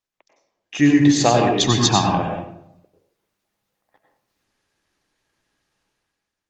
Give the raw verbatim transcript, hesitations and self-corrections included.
Ju decided to retire.